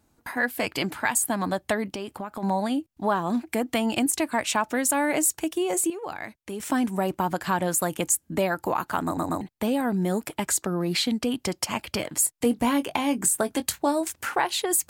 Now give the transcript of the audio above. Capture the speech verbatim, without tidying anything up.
Perfect. Impress them on the third date guacamole? Well, good thing Instacart shoppers are as picky as you are. They find ripe avocados like it's their guac on the line. They are milk expiration date detectives. They bag eggs like the twelve precious